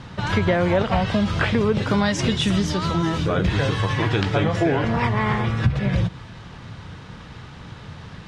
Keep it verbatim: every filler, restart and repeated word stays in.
Que Gabriel rencontre Claude. Comment est-ce que tu vis ce tournage? Bah écoute, franchement t'as une taille pro hein. Voilà.